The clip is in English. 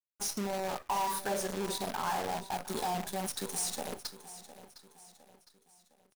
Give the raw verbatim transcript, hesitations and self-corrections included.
more off Resolution Island at the entrance to the strait.